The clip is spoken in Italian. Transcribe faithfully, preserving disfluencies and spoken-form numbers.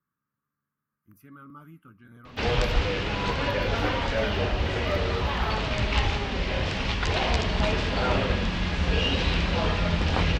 Insieme al marito generò